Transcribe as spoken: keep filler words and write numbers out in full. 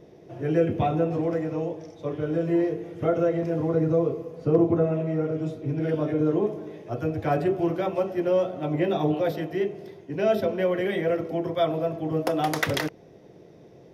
ಎಲ್ಲೆಲ್ಲಿ ಪಾಂಜನ್ ರೋಡ್ ಆಗಿದಾವು, ಸ್ವಲ್ಪ ಎಲ್ಲೆಲ್ಲಿ ಫ್ಲಡ್ದಾಗ ಏನೇನು ರೋಡ್ ಆಗಿದಾವು ಸರ್ ಕೂಡ ನನಗೆ ಎರಡು ದಿವಸ ಹಿಂದ್ಗಡೆ ಮಾತಾಡಿದರು. ಅತ್ಯಂತ ಕಾಳಜಿಪೂರ್ವಕ ಮತ್ತು ಇನ್ನು ನಮಗೇನು ಅವಕಾಶ ಐತಿ ಇನ್ನು ಶಮನೆವಾಡಿಗೆ ಎರಡು ಕೋಟಿ ರೂಪಾಯಿ ಅನುದಾನ ಕೊಡುವಂತ ನಾನು